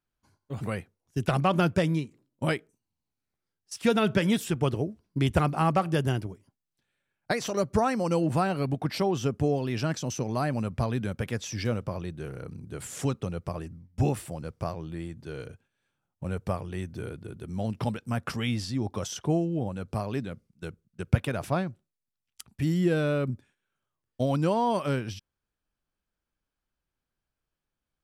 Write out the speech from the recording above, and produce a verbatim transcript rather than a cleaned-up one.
Oui. C'est t'embarques dans le panier. Oui. Ce qu'il y a dans le panier, tu sais pas trop, mais t'embarques dedans, toi. Hey, sur le Prime, on a ouvert beaucoup de choses pour les gens qui sont sur live. On a parlé d'un paquet de sujets. On a parlé de, de foot, on a parlé de bouffe, on a parlé de... On a parlé de, de, de monde complètement crazy au Costco. On a parlé de, de, de paquets d'affaires. Puis, euh, on a... Euh,